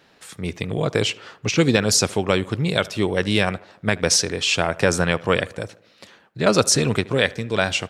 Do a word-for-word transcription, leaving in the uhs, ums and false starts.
meeting volt, és most röviden összefoglaljuk, hogy miért jó egy ilyen megbeszéléssel kezdeni a projektet. Ugye az a célunk egy projekt indulásakor,